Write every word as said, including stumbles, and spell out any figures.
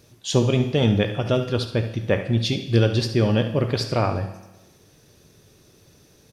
Sovrintende ad altri aspetti tecnici della gestione orchestrale.